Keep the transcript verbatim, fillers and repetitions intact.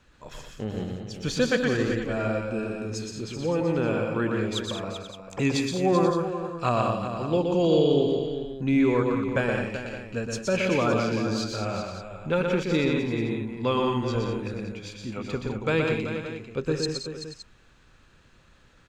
Mm-hmm. Specifically, uh, this, this one uh, radio spot is for uh, a local New York bank that specializes uh, not just in, in loans and, and just you know typical banking, but they